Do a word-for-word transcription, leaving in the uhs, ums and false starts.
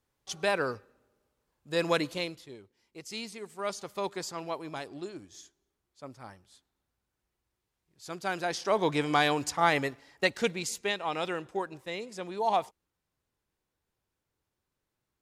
better than what he came to. It's easier for us to focus on what we might lose sometimes. Sometimes I struggle giving my own time and that could be spent on other important things, and we all have